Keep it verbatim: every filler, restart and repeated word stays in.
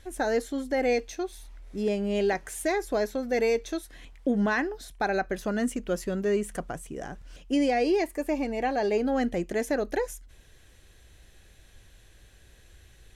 de sus derechos y en el acceso a esos derechos humanos para la persona en situación de discapacidad. Y de ahí es que se genera la ley noventa y tres cero tres.